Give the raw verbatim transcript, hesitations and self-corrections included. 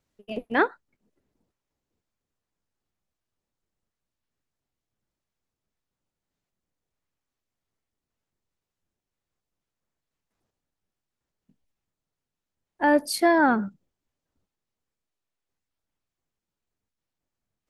ना। अच्छा।